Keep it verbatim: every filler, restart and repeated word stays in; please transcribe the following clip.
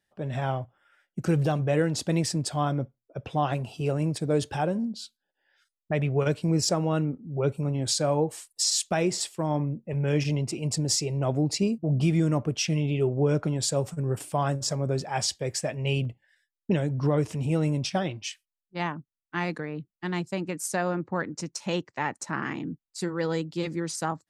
and how you could have done better, and spending some time applying healing to those patterns, maybe working with someone, working on yourself. Space from immersion into intimacy and novelty will give you an opportunity to work on yourself and refine some of those aspects that need, you know, growth and healing and change. Yeah, I agree. And I think it's so important to take that time to really give yourself